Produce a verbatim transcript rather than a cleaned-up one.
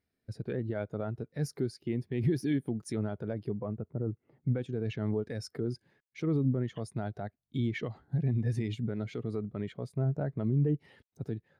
egyáltalán, tehát eszközként még ő, ő funkcionált a legjobban, tehát már becsületesen volt eszköz. Sorozatban is használták, és a rendezésben a sorozatban is használták, na mindegy. Tehát, hogy